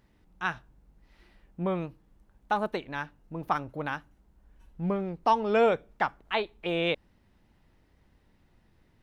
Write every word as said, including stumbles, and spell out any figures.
อ่ะมึงตั้งสตินะมึงฟังกูนะมึงต้องเลิกกับไอ้เอ